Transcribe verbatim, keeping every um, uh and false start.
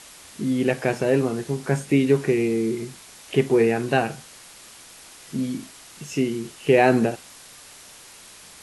Y la casa del man es un castillo que, que puede andar. Y sí, que anda.